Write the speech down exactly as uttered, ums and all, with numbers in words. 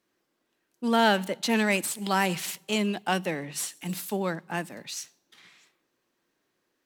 Love that generates life in others and for others.